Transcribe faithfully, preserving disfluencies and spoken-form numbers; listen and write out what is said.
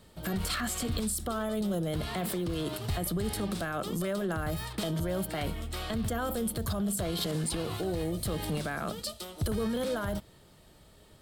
Fantastic, inspiring women every week as we talk about real life and real faith and delve into the conversations you're all talking about. The Woman Alive